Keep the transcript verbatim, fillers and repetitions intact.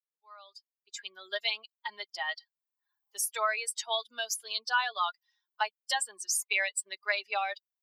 world between the living and the dead. The story is told mostly in dialogue by dozens of spirits in the graveyard